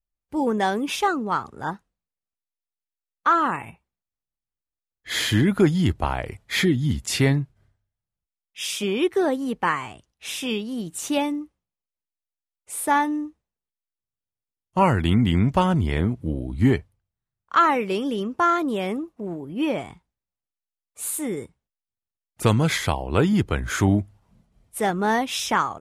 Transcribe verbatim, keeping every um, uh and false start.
不能上网了。二，十个一百是一千。十个一百是一千。三，二零零八年五月。二零零八年五月。四，怎么少了一本书？怎么少